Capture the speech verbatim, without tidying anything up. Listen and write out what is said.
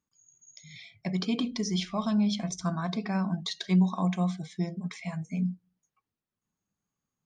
Er betätigte sich vorrangig als Dramatiker und Drehbuchautor für Film und Fernsehen.